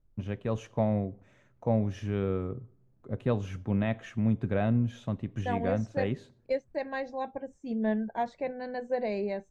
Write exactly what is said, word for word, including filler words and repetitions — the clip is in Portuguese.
Aqueles com, com os, eh, aqueles bonecos muito grandes, são tipo Não, gigantes, esse é é, isso? esse é mais lá para cima. Acho que é na Nazaré esse.